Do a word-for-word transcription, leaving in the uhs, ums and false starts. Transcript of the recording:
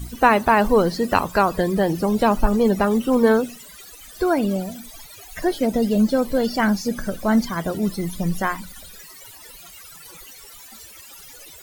拜拜或者是祷告等等宗教方面的帮助呢？对耶，科学的研究对象是可观察的物质存在。